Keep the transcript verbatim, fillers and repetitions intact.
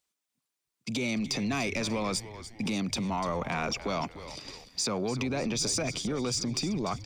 the game tonight as well as the game tomorrow as well. So we'll do that in just a sec. You're listening to Locked